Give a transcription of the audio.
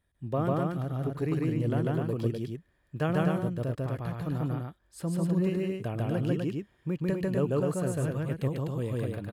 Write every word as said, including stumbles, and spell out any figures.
ᱵᱟᱸᱫ ᱟᱨ ᱯᱩᱠᱷᱨᱤ ᱧᱮᱞᱟᱱ ᱠᱚ ᱞᱟᱹᱜᱤᱫ ᱫᱟᱬᱟᱱ ᱫᱟᱯᱛᱟᱨ ᱯᱟᱦᱴᱟ ᱠᱷᱚᱱᱟᱜ ᱥᱚᱢᱩᱫᱨᱚ ᱨᱮ ᱫᱟᱬᱟᱱ ᱞᱟᱹᱜᱤᱫ ᱢᱤᱫᱴᱟᱝ ᱞᱟᱹᱣᱠᱟᱹ ᱥᱟᱸᱜᱷᱟᱨ ᱮᱛᱚᱦᱚᱵ ᱦᱩᱭ ᱟᱠᱟᱱᱟ ᱾